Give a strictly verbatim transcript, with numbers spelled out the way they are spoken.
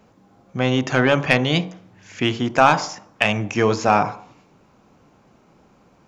Mediterranean Penne, Fajitas and Gyoza.